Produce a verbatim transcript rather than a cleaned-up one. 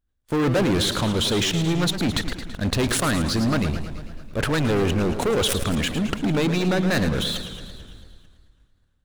For rebellious conversation we must beat, and take fines in money, but when there is no cause for punishment we may be magnanimous.